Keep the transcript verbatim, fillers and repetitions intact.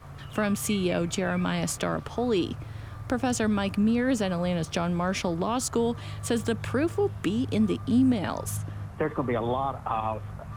From C E O Jeremiah Staropoli. Professor Mike Mears at Atlanta's John Marshall Law School says the proof will be in the emails. There's going to be a lot of